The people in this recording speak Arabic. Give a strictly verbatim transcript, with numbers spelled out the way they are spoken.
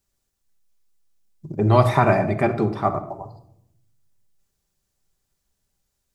ان هو اتحرق يعني كارت واتحرق خلاص.